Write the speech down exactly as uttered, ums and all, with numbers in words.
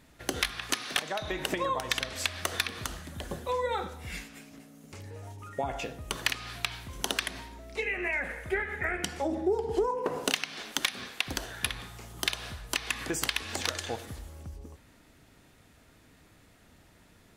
I got big finger biceps. Oh God. Watch it. Get in there. Get in. Oh, whoop, whoop. This is stressful.